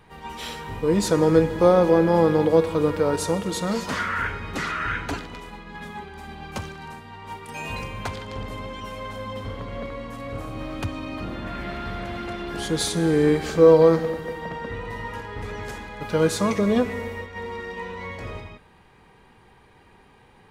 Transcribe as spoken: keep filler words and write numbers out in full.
Oui, ça m'emmène pas vraiment à un endroit très intéressant tout ça. Ceci est fort intéressant, je dois dire.